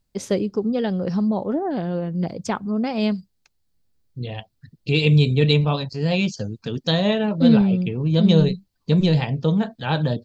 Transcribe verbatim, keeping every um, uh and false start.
nghệ sĩ cũng như là người hâm mộ rất là nể trọng luôn đó em. Dạ, kiểu em nhìn vô Đen Vâu em sẽ thấy cái sự tử tế đó, với lại Ừ, kiểu giống như ừ, giống như Hạng Tuấn á, đó đời